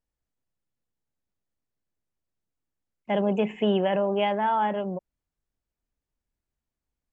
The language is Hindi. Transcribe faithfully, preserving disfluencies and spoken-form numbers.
सर मुझे फीवर हो गया था और